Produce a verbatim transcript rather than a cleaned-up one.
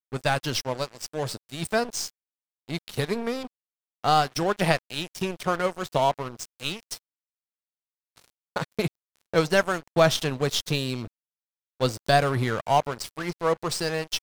with that just relentless force of defense. Are you kidding me? Uh, Georgia had eighteen turnovers to Auburn's eight. I mean, it was never in question which team was better here. Auburn's free throw percentage